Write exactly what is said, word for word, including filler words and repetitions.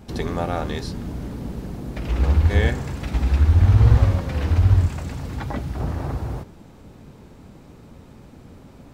Ting Maranis. Oke.